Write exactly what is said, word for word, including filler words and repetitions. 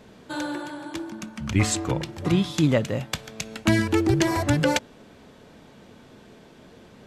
Disko. Tri hiljade.